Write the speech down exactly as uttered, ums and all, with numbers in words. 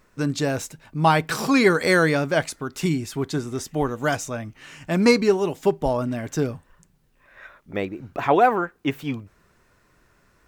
than just my clear area of expertise, which is the sport of wrestling, and maybe a little football in there too. Maybe. However, if you